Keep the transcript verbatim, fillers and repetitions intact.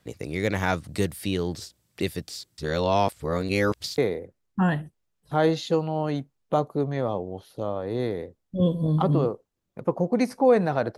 anything. You're going to have good fields if it's zero off, throwing air. で、はい。最初の一拍目は抑え、うんうんあうん。と、やっぱ国立公園の中で